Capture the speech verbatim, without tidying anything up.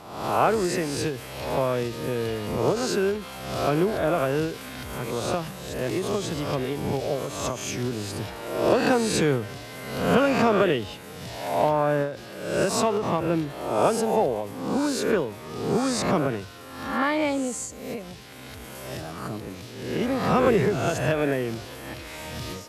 radioudsendelse for et øh, måneder siden, og nu allerede har gjort så øh, indtryk, så de er kommet ind på årets top tyve liste. Welcome to Phil and Company. Og uh, let's solve the problem once and for all. Who is Phil? Who is Company? My name is Phil. Company. Even Company must have a name.